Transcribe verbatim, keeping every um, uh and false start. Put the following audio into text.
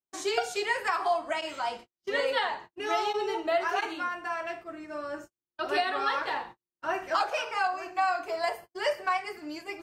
She she does that whole rave like. She does that no, raving and meditating. I like banda, I like corridos. Okay, I, like I don't rock. like that. I like, okay, no, we no. Okay, let's let's minus the music.